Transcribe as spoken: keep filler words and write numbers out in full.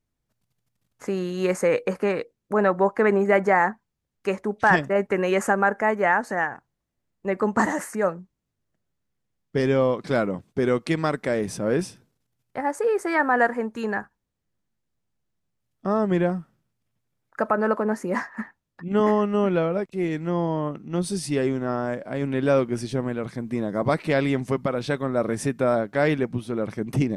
Sí, ese, es que, bueno, vos que venís de allá, que es tu patria, y tenéis esa marca allá, o sea, no hay comparación. Pero, claro, pero ¿qué marca es, sabes? Es así, se llama la Argentina. Ah, mira. Capaz no lo conocía. No, no, la verdad que no, no sé si hay una, hay un helado que se llame la Argentina. Capaz que alguien fue para allá con la receta de acá y le puso la Argentina.